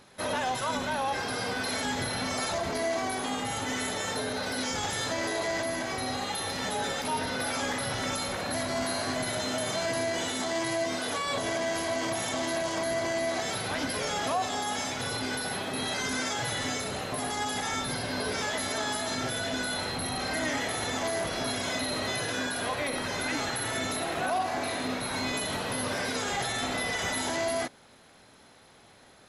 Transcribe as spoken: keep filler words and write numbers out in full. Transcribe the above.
ได้ออกน้องได้ออก